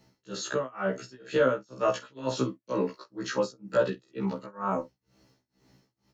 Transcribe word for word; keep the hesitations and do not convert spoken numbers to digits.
describe the appearance of that colossal bulk which was embedded in the ground.